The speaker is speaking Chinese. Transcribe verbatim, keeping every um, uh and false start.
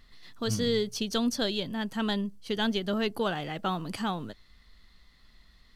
或是期中测验、嗯、那他们学长姐都会过来来帮我们看我们。